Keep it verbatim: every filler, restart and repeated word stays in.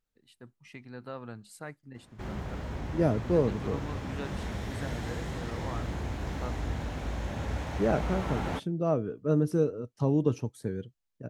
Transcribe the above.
İşte bu şekilde davranınca sakinleştim kanka. Ya Ben doğru de doğru. durumu güzel bir şekilde izlemede e, o an tatmin ettim. Ya kanka şimdi abi ben mesela e, tavuğu da çok severim. Ya